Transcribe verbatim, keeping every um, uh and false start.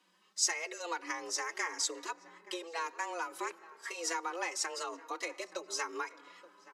sẽ đưa mặt hàng giá cả xuống thấp, kìm đà tăng lạm phát khi giá bán lẻ xăng dầu có thể tiếp tục giảm mạnh.